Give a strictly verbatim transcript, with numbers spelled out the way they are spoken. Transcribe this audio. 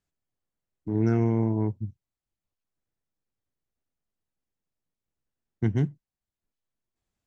No. Ujú.